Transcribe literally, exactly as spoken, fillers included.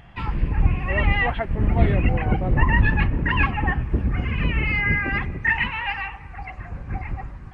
واحد في المية طلع